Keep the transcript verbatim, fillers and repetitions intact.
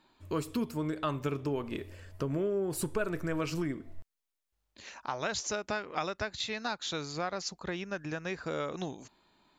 ось тут вони андердоги, тому суперник не важливий. Але ж це так, але так чи інакше, зараз Україна для них, ну,